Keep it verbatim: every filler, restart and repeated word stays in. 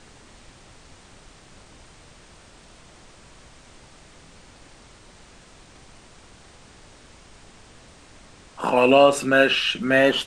خلاص، ماشي ماشي.